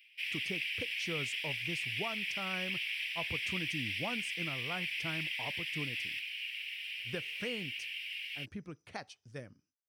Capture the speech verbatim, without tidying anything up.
to take pictures of this one-time opportunity, once-in-a-lifetime opportunity. They faint and people catch them.